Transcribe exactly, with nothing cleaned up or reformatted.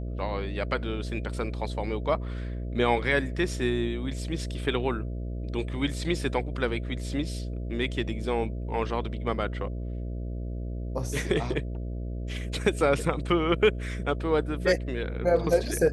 Genre, il y a pas de, c'est une personne transformée ou quoi. Mais en réalité, c'est Will Smith qui fait le rôle. Donc Will Smith est en couple avec Will Smith, mais qui est déguisé en, en genre de Big Mama, tu vois. Oh, c'est... ah. Ça, c'est un peu, un peu what the fuck, mais, mais euh, à mon trop avis, stylé.